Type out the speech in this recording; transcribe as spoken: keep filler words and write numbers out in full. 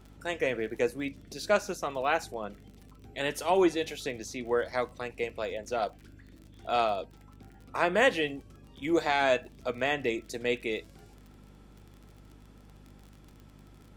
Clank gameplay, because we discussed this on the last one, and it's always interesting to see where how Clank gameplay ends up. Uh, I imagine you had a mandate to make it